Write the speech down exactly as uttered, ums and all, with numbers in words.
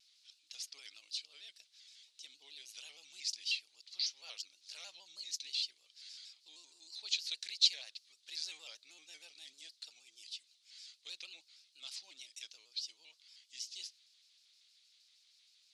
достойного человека, тем более здравомыслящего. Вот уж важно, здравомыслящего. Хочется кричать, призывать, но, наверное, некому и нечему. Поэтому на фоне этого всего, естественно,